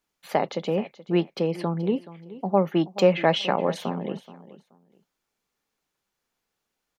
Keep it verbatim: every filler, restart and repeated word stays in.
Saturday, weekdays only, or weekday rush hours only?